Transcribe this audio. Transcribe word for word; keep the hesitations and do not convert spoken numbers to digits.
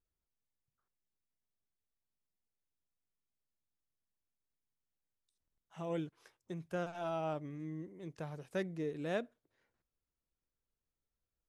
هقول انت. آم، انت هتحتاج لاب.